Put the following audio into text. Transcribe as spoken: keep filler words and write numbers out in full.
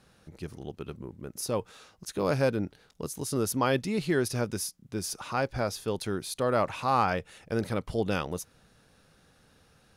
give a little bit of movement. So let's go ahead and let's listen to this. My idea here is to have this, this high pass filter start out high and then kind of pull down. Let's